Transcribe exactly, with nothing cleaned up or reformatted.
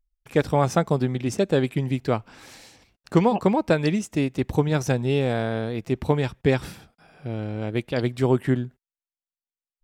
quatre-vingt-cinq en deux mille dix-sept avec une victoire. Comment comment tu analyses tes, tes premières années euh, et tes premières perfs euh, avec, avec du recul ?